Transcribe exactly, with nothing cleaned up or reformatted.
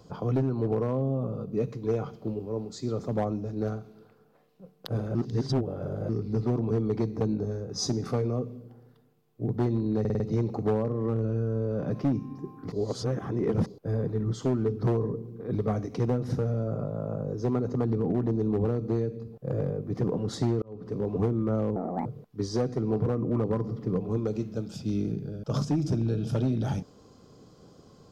حوالين المباراه بياكد ان هي هتكون مباراه مثيره طبعا، لانها لدور مهم جدا السيمي فاينال وبين ناديين كبار اكيد، هو صحيح هنقرب للوصول للدور اللي بعد كده. فزي ما انا تملي بقول ان المباريات ديت بتبقى مثيره وبتبقى مهمه، بالذات المباراه الاولى برضه بتبقى مهمه جدا في تخطيط الفريق اللي